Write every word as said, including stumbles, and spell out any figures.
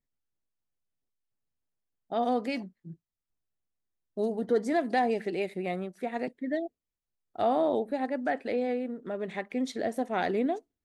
اه اه جدا. وبتودينا في داهية في الآخر، يعني في حاجات كده. اه، وفي حاجات بقى تلاقيها ايه، ما بنحكمش للأسف عقلنا،